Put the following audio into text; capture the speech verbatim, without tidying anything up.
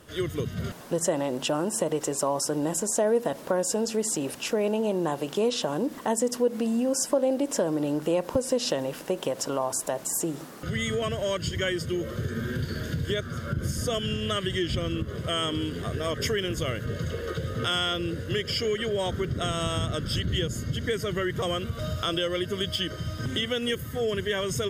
Lieutenant John said it is also necessary that persons receive training in navigation, as it would be useful in determining their position if they get lost at sea. We want to urge the guys to get some navigation um, uh, training, sorry, and make sure you walk with uh, a G P S. G P S are very common and they're relatively cheap. Even your phone, if you have a cell